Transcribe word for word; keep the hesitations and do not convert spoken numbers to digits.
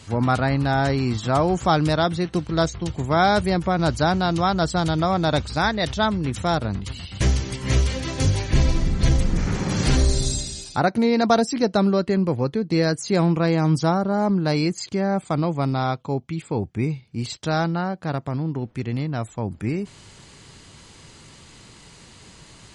Voamaraina izao faly miarabo zay tompo lasy toko vavy ampanajana anoana sananao anarak'izany hatramin'ny farany. Araky ny nambarasika tamin'ny lohatenim-baovao teo dia tsy aonray anjara milay hetsika fanaovana kaopy faobe isitrahana karapanondro pirenena faobe